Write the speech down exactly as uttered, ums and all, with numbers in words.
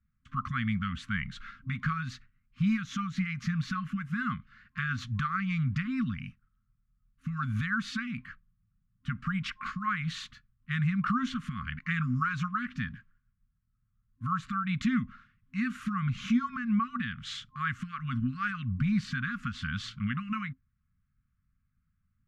proclaiming those things because he associates himself with them as dying daily for their sake to preach Christ and him crucified and resurrected. Verse thirty-two, if from human motives I fought with wild beasts at Ephesus, and we don't know